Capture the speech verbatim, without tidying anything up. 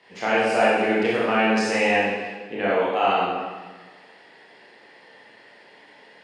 and try to decide to do a different line in the sand, you know, um,